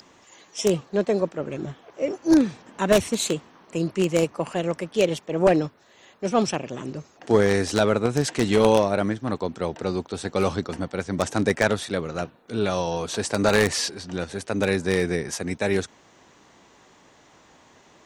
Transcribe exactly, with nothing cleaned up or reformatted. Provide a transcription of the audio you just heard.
Sí, no tengo problema. Eh, a veces sí, te impide coger lo que quieres, pero bueno, nos vamos arreglando. Pues la verdad es que yo ahora mismo no compro productos ecológicos, me parecen bastante caros y la verdad los estándares, los estándares de, de sanitarios